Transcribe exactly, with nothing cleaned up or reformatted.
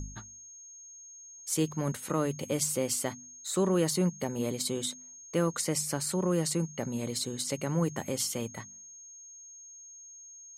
Sigmund Freud esseessä Suru ja synkkämielisyys, teoksessa Suru ja synkkämielisyys sekä muita esseitä.